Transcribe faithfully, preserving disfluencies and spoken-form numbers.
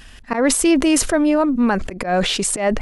I received these from you a month ago, she said.